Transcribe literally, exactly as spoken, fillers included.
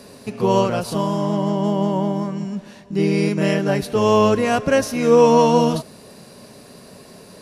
Mi corazón, dime la historia preciosa